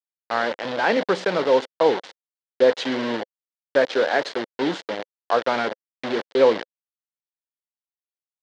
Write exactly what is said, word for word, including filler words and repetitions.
All right, and ninety percent of those posts that you that you're actually boosting are gonna be a failure.